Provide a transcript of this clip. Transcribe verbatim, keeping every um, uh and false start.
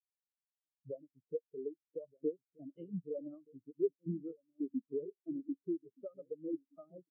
Then he took the least of fish, an angel announces that this Jesus will be great and will be called the Son of the Most High,